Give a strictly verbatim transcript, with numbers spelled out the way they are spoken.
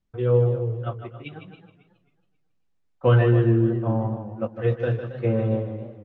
Veo una oficina con el, no, los proyectos estos que,